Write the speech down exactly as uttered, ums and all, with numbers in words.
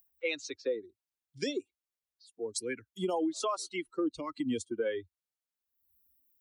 and six eighty. The sports leader. You know, we saw Steve Kerr talking yesterday